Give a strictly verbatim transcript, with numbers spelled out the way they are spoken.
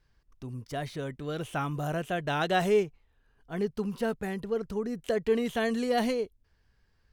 तुमच्या शर्टवर सांभाराचा डाग आहे आणि तुमच्या पॅन्टवर थोडी चटणी सांडली आहे.